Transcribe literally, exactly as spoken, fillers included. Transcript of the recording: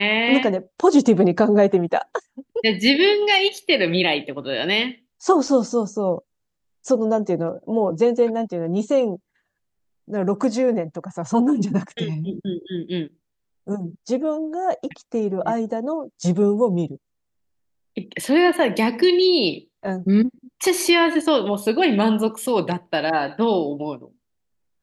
なんかね、ポジティブに考えてみた。で自分が生きてる未来ってことだよね。そうそうそうそう。その、なんていうの、もう全然なんていうの、にせんろくじゅうねんとかさ、そんなんじゃなくて、うんうんうんうんうん、自分が生きているうん。間の自分を見る。えそれはさ、逆に、うん。めっちゃ幸せそう、もうすごい満足そうだったら、どう思うの？